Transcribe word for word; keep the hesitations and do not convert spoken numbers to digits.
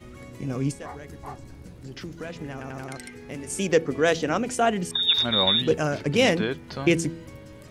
You know, he set records as a true freshman out, out, out, and to see the progression, I'm excited to see. I know, but uh, again, it's